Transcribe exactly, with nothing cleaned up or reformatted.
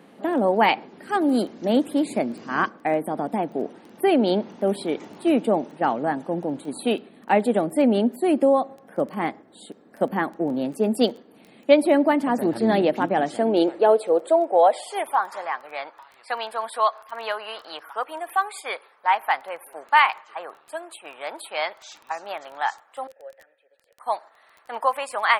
大楼外抗议媒体审查而遭到逮捕，罪名都是聚众扰乱公共秩序，而这种罪名最多可判可判五年监禁。人权观察组织呢也发表了声明，要求中国释放这两个人。声明中说，他们由于以和平的方式来反对腐败，还有争取人权，而面临了中国当局的指控。那么郭飞雄案